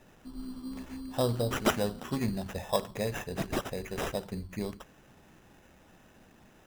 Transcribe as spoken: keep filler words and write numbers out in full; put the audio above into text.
How does the slow cooling of the hot gases stay the setting field?